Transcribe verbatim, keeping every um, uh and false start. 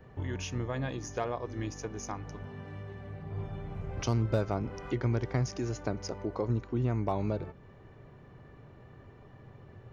i utrzymywania ich z dala od miejsca desantu. John Bevan, jego amerykański zastępca, pułkownik William Baumer,